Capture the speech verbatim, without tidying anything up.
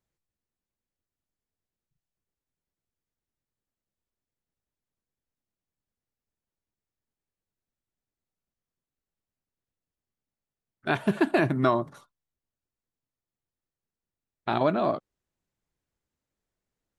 No. Ah, bueno,